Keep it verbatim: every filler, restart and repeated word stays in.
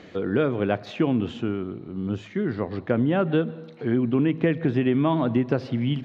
L'œuvre et l'action de ce monsieur, Georges Camiade, je vais vous donner quelques éléments d'état civil